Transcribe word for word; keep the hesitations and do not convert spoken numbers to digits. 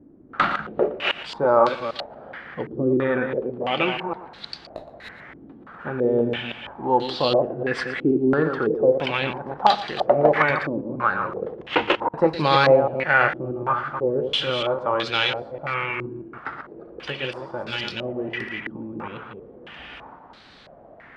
So we'll plug it in at the bottom, and then we'll plug this cable into a telephone line at the top here. So I'm going to find a telephone line real quick. I take my uh, phone off, of course, so that's always nice. Um, I think it's at night, nobody should be calling me.